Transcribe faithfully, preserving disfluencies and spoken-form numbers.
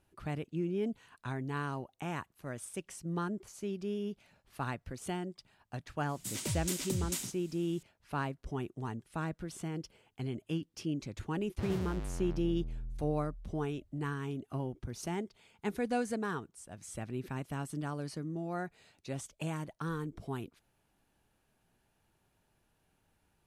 Credit Union are now at, for a six-month C D, five percent, a twelve to seventeen-month C D, five point one five percent, and an eighteen to twenty-three-month C D, four point nine zero percent. And for those amounts of seventy-five thousand dollars or more, just add on zero point